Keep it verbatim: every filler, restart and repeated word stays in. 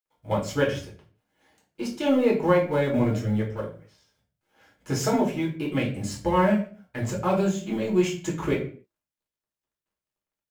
once registered. It's generally a great way of monitoring your progress. To some of you it may inspire, and to others you may wish to quit.